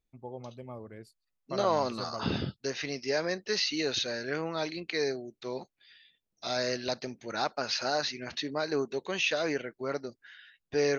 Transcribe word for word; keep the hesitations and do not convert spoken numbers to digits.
un poco más de madurez para No, ganarse no, el balón. definitivamente sí, o sea, él es un alguien que debutó ah, en la temporada pasada, si no estoy mal, debutó con Xavi, recuerdo.